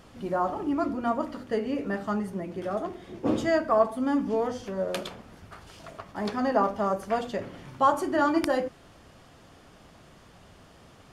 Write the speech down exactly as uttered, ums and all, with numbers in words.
կիրառում, հիմա գունավոր թղթերի մեխանիզմն են կիրառում, ինչը կարծում եմ, որ այնքան էլ արդարացված չէ։ Բացի դրանից այդ